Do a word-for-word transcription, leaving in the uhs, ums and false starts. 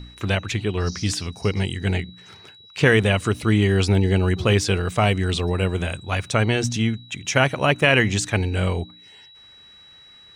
for that particular piece of equipment, you're going to carry that for three years and then you're going to replace it, or five years or whatever that lifetime is. Do you, do you track it like that, or you just kind of know?